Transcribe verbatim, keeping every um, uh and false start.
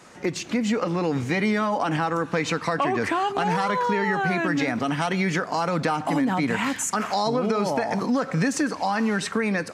It gives you a little video on how to replace your cartridges, oh, on, on how to clear your paper jams, on how to use your auto document oh, feeder, on all cool. of those things. Look, this is on your screen. It's